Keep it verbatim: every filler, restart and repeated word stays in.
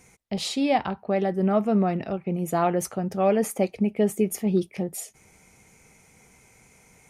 Aschia ha quella danovamein organisau las controllas tecnicas dils vehichels.